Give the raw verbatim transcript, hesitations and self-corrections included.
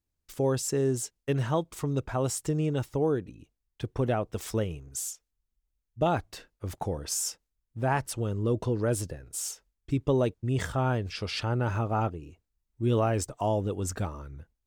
forces, and help from the Palestinian Authority to put out the flames. But, of course, that's when local residents, people like Micha and Shoshana Harari, realized all that was gone.